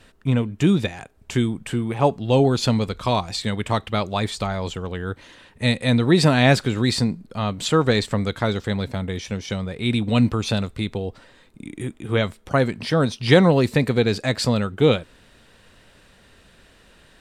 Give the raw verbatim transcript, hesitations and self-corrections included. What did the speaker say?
you know, do that to to help lower some of the costs? You know, we talked about lifestyles earlier. And, and the reason I ask is recent um, surveys from the Kaiser Family Foundation have shown that eighty-one percent of people who have private insurance generally think of it as excellent or good.